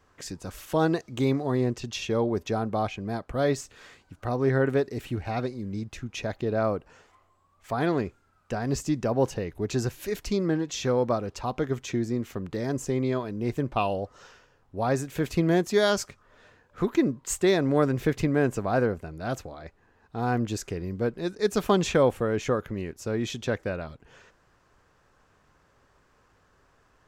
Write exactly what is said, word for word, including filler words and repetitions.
It's a fun game-oriented show with John Bosch and Matt Price. You've probably heard of it. If you haven't, you need to check it out. Finally, Dynasty Double Take, which is a fifteen-minute show about a topic of choosing from Dan Sanio and Nathan Powell. Why is it fifteen minutes, you ask? Who can stand more than fifteen minutes of either of them? That's why. I'm just kidding, but it, it's a fun show for a short commute, so you should check that out.